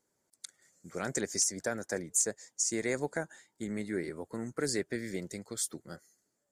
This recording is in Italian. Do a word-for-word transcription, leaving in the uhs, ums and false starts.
Durante le festività natalizie si rievoca il Medioevo con un presepe vivente in costume.